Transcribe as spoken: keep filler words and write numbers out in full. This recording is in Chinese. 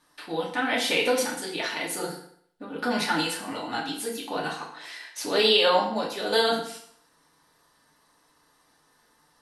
图。当然，谁都想自己孩子就是更上一层楼嘛，比自己过得好。所以我觉得